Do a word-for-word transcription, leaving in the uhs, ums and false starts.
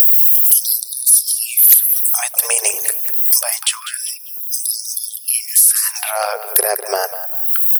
with meaning by Joel Raghd Grabman.